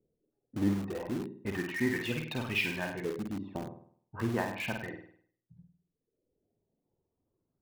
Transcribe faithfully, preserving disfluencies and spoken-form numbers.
L'une d'elles est de tuer le directeur régional de la division, Ryan Chappell.